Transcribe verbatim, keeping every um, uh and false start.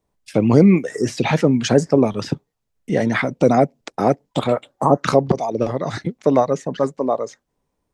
فالمهم السلحفاه مش عايزه تطلع راسها. يعني حتى انا قعدت قعدت قعدت اخبط على ظهرها تطلع راسها، مش عايزه تطلع راسها.